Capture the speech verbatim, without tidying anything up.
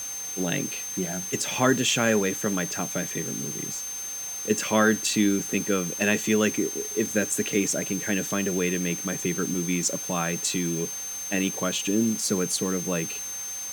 blank. Yeah. It's hard to shy away from my top five favorite movies. It's hard to think of, and I feel like if that's the case, I can kind of find a way to make my favorite movies apply to any question. So it's sort of like